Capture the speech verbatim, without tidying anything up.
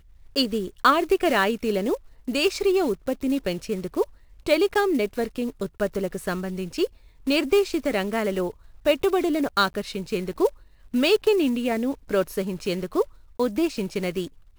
ఇది ఆర్థిక రాయితీలను దేశీయ ఉత్పత్తిని పెంచేందుకు, టెలికాం నెట్వర్కింగ్ ఉత్పత్తులకు సంబంధించి నిర్దేశిత రంగాలలో పెట్టుబడులను ఆకర్షించేందుకు, మేక్ ఇన్ ఇండియాను ప్రోత్సహించేందుకు ఉద్దేశించినది.